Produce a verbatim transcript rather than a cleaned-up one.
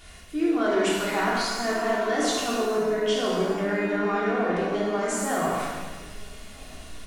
Few mothers, perhaps, have had less trouble with their children during their minority than myself.